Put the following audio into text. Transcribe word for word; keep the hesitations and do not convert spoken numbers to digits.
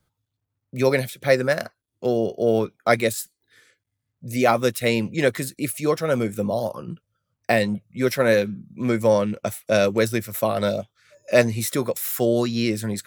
you're going to have to pay them out. Or, or I guess the other team, you know, because if you're trying to move them on and you're trying to move on uh, Wesley Fofana and he's still got four years on his